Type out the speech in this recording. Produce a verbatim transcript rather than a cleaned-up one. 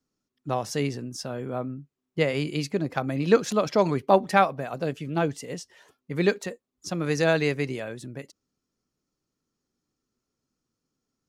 last season. So, um, yeah, he, he's going to come in. He looks a lot stronger. He's bulked out a bit. I don't know if you've noticed. If you looked at some of his earlier videos and bits,